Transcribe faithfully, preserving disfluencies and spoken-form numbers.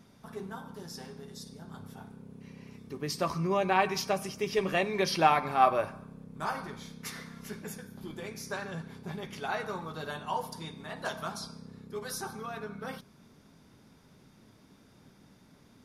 Genau derselbe ist wie am Anfang. Du bist doch nur neidisch, dass ich dich im Rennen geschlagen habe. Neidisch? Du denkst, deine, deine Kleidung oder dein Auftreten ändert was? Du bist doch nur eine Möchte...